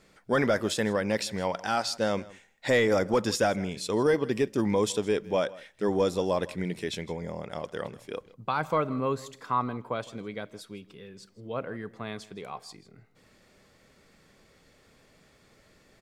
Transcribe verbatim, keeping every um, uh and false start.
running back was standing right next to me, I would ask them, hey, like, what does that mean? So we were able to get through most of it, but there was a lot of communication going on out there on the field. By far the most common question that we got this week is, what are your plans for the offseason?